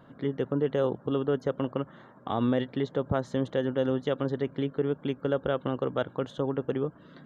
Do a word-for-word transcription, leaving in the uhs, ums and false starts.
list देखते ये उपलब्ध अच्छे आपंकर merit list of first semester जोटा रोचे आप क्लिक करेंगे क्लिक कलापर आपंकर बारकोड शो गोटे कर